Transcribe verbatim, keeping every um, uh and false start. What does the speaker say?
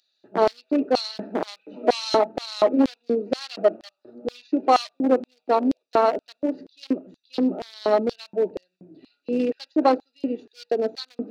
Sai ka по по уровню заработка, но еще по уровню тому, того, с кем, с кем мы работаем. И хочу вас уверить, что это на самом деле